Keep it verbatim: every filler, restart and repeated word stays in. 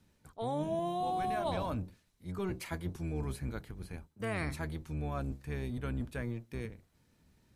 어, 왜냐하면 이걸 자기 부모로 생각해 보세요. 네. 자기 부모한테 이런 입장일 때